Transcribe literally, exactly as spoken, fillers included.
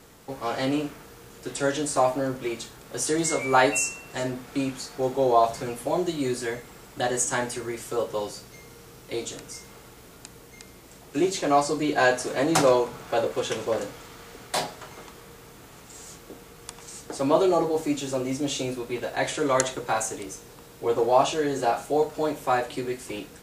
uh, any detergent, softener, or bleach, a series of lights and beeps will go off to inform the user that it's time to refill those agents. Bleach can also be added to any load by the push of a button. Some other notable features on these machines will be the extra large capacities, where the washer is at four point five cubic feet